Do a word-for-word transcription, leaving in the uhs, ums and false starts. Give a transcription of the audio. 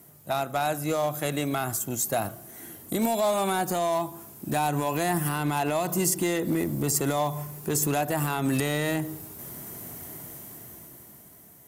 در بعضیا خیلی محسوس‌تر. این مقاومت‌ها در واقع حملاتی است که به اصطلاح به صورت حمله